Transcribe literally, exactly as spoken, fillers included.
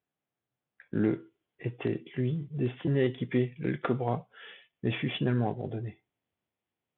Le était lui destiné à équiper l'aile Cobra mais fut finalement abandonné.